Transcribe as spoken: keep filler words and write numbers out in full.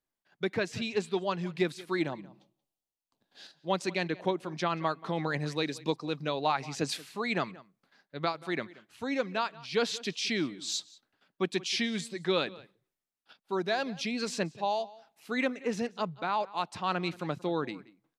because he is the one who gives freedom. Once again, to quote from John Mark Comer in his latest book, Live No Lies, he says, freedom, about freedom, freedom not just to choose, but to choose the good. For them, Jesus and Paul, freedom isn't about autonomy from authority.